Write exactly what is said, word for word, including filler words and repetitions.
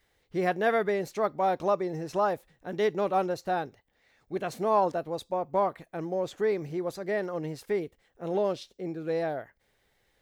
He had never been struck by a club in his life and did not understand. With a snarl that was part bark and more scream, he was again on his feet and launched into the air.